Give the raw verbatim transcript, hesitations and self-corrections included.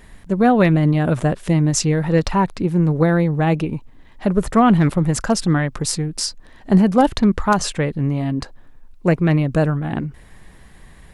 The railway mania of that famous year had attacked even the wary Raggy, had withdrawn him from his customary pursuits, and had left him prostrate in the end, like many a better man.